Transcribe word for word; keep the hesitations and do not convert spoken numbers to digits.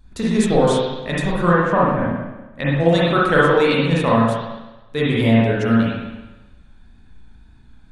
to his horse and took her in front of him, and holding her carefully in his arms, they began their journey.